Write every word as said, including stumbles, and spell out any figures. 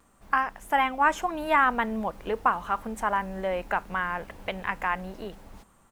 อ่ะแสดงว่าช่วงนี้ยามันหมดหรือเปล่าคะคุณสรัญเลยกลับมาเป็นอาการนี้อีก